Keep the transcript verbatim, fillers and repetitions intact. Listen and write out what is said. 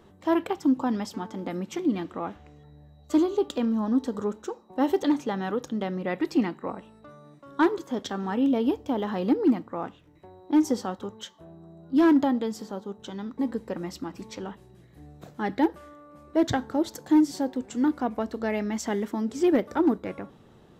ከርቀት እንኳን መስማት እንደሚችል ይነግረዋል። ትልልቅ የሚሆኑት እግሮቹ በፍጥነት ለመሮጥ እንደሚረዱት ይነግረዋል። አንድ ተጨማሪ ለየት ያለ ኃይልም ይነግረዋል። እንስሳቶች ያንዳንድ እንስሳቶችንም ንግግር መስማት ይችላል። አዳም በጫካ ውስጥ ከእንስሳቶቹና ከአባቱ ጋር የሚያሳልፈውን ጊዜ በጣም ወደደው።